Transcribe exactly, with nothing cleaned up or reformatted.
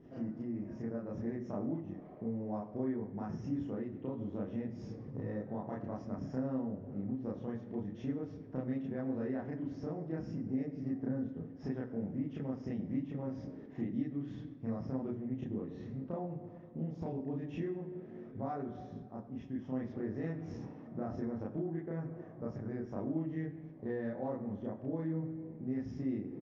que, que será da Secretaria de Saúde, com o apoio maciço aí de todos os agentes, é, com a parte de vacinação e muitas ações positivas. Também tivemos aí a redução de acidentes de trânsito, seja com vítimas, sem vítimas, feridos, em relação a dois mil e vinte e dois. Então, um saldo positivo, várias instituições presentes, da Segurança Pública, da Secretaria de Saúde, é, órgãos de apoio, nesse